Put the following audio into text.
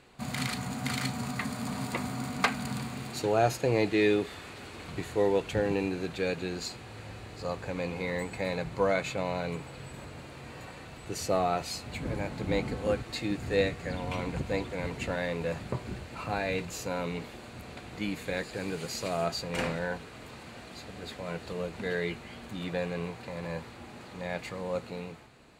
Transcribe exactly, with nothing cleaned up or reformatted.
So the last thing I do before we'll turn into the judges is I'll come in here and kind of brush on the sauce. Try not to make it look too thick. I don't want them to think that I'm trying to hide some defect under the sauce anywhere. So I just want it to look very even and kind of natural looking.